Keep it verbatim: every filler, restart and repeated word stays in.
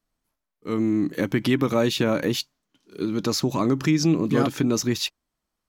im R P G-Bereich ja echt, wird das hoch angepriesen und ja. Leute finden das richtig.